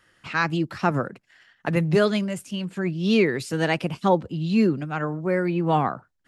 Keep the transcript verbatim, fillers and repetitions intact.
have you covered. I've been building this team for years so that I could help you no matter where you are.